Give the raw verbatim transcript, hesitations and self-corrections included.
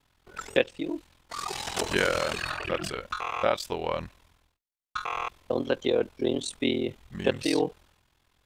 Jet fuel? Yeah, that's it. That's the one. Don't let your dreams be memes. Jet fuel.